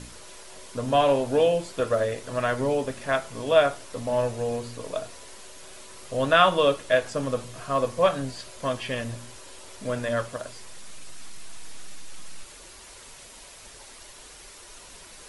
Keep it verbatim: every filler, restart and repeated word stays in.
the model rolls to the right, and when I roll the cap to the left, the model rolls to the left. We'll now look at some of the how the buttons function when they are pressed.